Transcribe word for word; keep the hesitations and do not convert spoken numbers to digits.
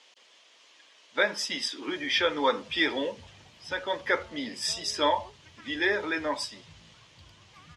vingt-six rue du Chanoine Pierron, cinquante-quatre mille six cents Villers-lès-Nancy